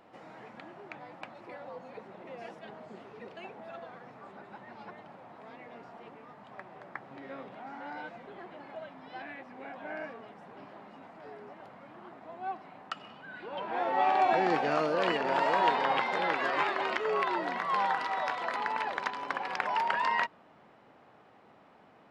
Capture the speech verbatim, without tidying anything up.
There you go, there you go, there you go, there you go.